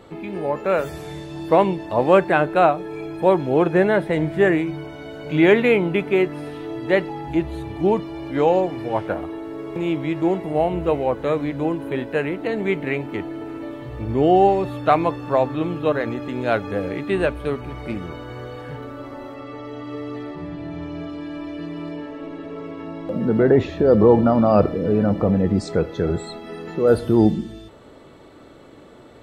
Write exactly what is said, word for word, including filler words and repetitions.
Drinking water from our Taka for more than a century clearly indicates that it's good, pure water. We don't warm the water, we don't filter it, and we drink it. No stomach problems or anything are there. It is absolutely clean. The British uh, broke down our, you know, community structures so as to